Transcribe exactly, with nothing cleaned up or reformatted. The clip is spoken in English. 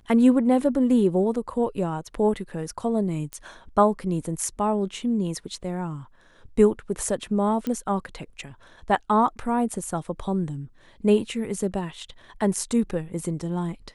And you would never believe all the courtyards, porticos, colonnades, balconies and spiral chimneys which there are, built with such marvellous architecture that art prides herself upon them, nature is abashed, and stupor is in delight.